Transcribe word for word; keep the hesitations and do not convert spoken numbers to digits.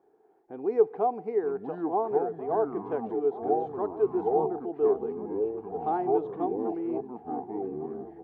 And we have come here to honor the architect who has constructed this wonderful building. The time has come for me